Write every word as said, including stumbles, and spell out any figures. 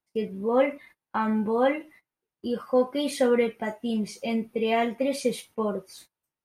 basquetbol, handbol i hoquei sobre patins, entre altres esports.